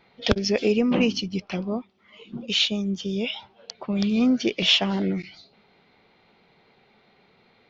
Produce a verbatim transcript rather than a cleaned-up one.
Imyitozo iri muri iki gitabo ishingiye ku nkingi eshanu